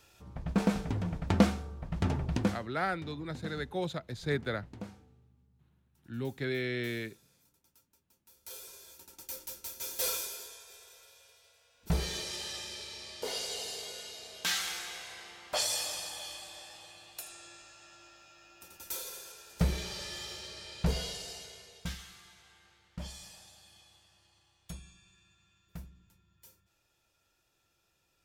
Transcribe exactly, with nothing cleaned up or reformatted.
hablando de una serie de cosas, etcétera. Lo que de...